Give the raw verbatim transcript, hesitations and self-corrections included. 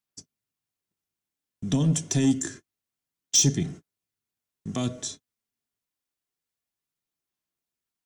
don't take shipping, but